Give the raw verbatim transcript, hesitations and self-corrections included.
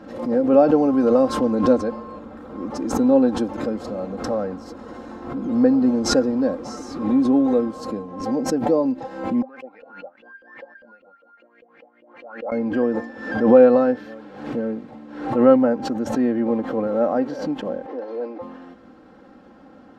Yeah, but I don't want to be the last one that does it. It's the knowledge of the coastline, the tides, mending and setting nets. You lose all those skills, and once they've gone, you never get them back. I enjoy the, the way of life, you know, the romance of the sea, if you want to call it that. I just enjoy it.